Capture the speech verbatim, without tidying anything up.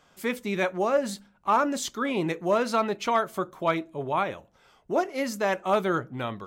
fifty that was on the screen, that was on the chart for quite a while. What is that other number?